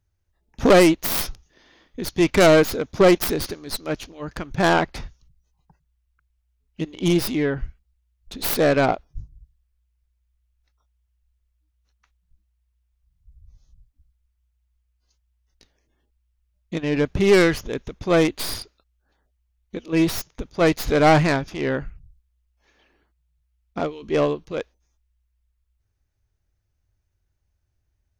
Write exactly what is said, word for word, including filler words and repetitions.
plates is because a plate system is much more compact and easier to set up. And it appears that the plates, at least the plates that I have here, I will be able to put